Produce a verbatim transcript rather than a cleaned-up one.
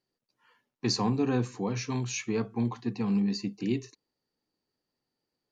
Besondere Forschungsschwerpunkte der Universität